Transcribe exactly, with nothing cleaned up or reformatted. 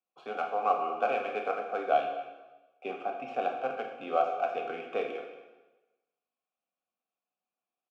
de una forma voluntariamente transversal que enfatiza las perspectivas hacia el peristerio.